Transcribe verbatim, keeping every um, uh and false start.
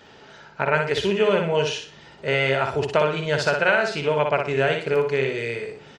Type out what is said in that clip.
arranque suyo, hemos eh, ajustado líneas atrás y luego a partir de ahí creo que